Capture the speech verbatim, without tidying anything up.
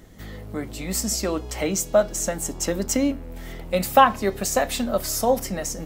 reduces your taste bud sensitivity. In fact, your perception of saltiness in